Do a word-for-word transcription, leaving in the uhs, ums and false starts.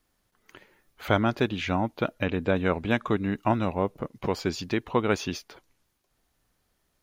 Femme intelligente, elle est d'ailleurs bien connue en Europe pour ses idées progressistes.